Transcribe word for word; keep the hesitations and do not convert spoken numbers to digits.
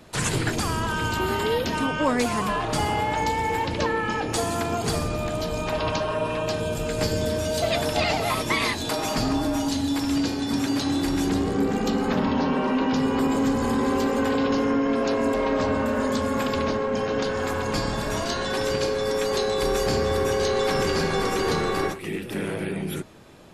Don't worry, honey.